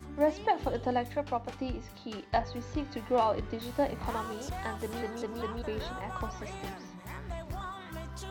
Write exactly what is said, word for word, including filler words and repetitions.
Respect for intellectual property is key as we seek to grow our digital economy and the, the, the, the migration ecosystems.